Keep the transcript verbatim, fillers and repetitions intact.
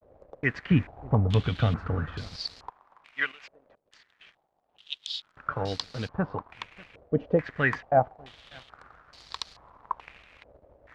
It's Keith from the Book of Constellations. You're listening to a called An Epistle, which takes place after